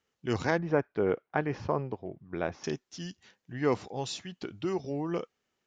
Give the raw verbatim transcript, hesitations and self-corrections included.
Le réalisateur Alessandro Blasetti lui offre ensuite deux rôles.